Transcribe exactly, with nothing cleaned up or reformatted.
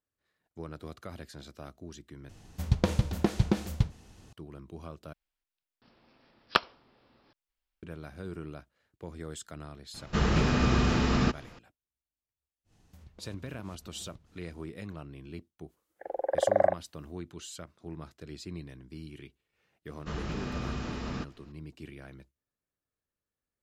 Vuonna tuhatkahdeksansataakuusikymmentä tuulen puhaltaa yhdellä höyryllä Pohjoiskanaalissa välillä. Sen perämastossa liehui Englannin lippu ja suurmaston huipussa hulmahteli sininen viiri, johon oli kultalankaan kanneltu nimikirjaimet.